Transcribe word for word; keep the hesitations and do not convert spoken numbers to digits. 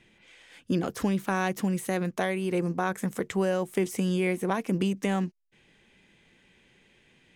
you know, twenty-five, twenty-seven, thirty. They've been boxing for twelve, fifteen years. If I can beat them,